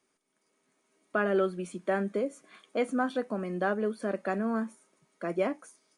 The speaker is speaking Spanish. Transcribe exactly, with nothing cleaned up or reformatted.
Para los visitantes, es más recomendable usar canoas, kayaks